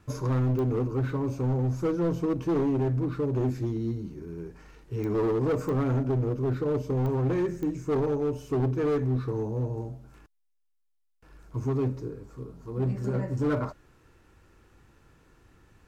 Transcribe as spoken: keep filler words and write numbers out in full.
Refrain de notre chanson, faisons sauter les bouchons des filles. Et au refrain de notre chanson, les filles font sauter les bouchons. Il faudrait, faudrait, faudrait, faudrait, faudrait